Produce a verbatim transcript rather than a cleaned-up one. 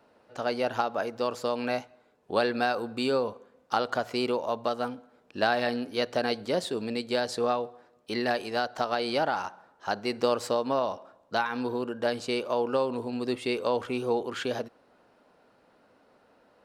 تغير هاب أي دور صونة والماء بيو الكثير أبدا لا يتنجس من نجاسه إلا إذا تغير هذه الدور صومه طعمه ردان شيء أو لونه مذوب شيء أو ريحه أرشي